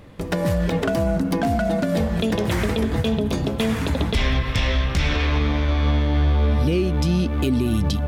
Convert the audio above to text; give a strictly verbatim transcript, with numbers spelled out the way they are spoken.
Lady a lady.